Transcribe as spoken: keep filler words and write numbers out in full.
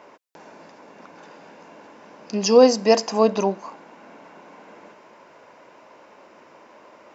джой сбер твой друг